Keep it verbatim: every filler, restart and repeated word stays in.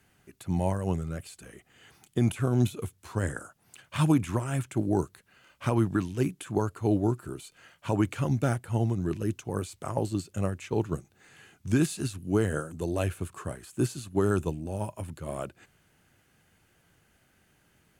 tomorrow and the next day, in terms of prayer, how we drive to work, how we relate to our coworkers, how we come back home and relate to our spouses and our children. This is where the life of Christ, this is where the law of God